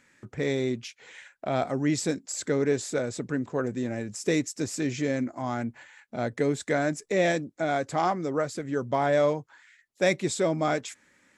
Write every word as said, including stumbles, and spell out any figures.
page, uh, a recent SCOTUS, uh, Supreme Court of the United States decision on uh, ghost guns. And uh, Tom, the rest of your bio, thank you so much